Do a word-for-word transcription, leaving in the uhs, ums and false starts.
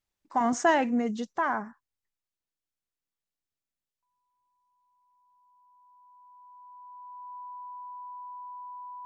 Consegue meditar?